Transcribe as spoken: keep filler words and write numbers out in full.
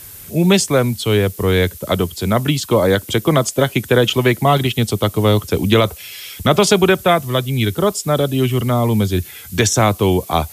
úmyslem, co je projekt Adopce na blízko a jak překonat strachy, které člověk má, když něco takového chce udělat. Na to se bude ptát Vladimír Kroc na Radiožurnálu mezi desátou a